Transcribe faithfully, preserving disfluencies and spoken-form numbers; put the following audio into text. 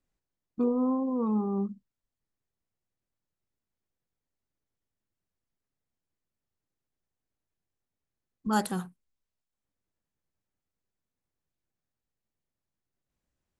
음, 맞아.